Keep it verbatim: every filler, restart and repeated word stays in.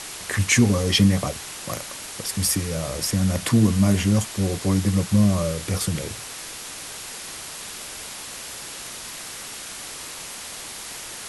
culture euh, générale. Voilà. Parce que c'est euh, c'est un atout euh, majeur pour, pour le développement euh, personnel.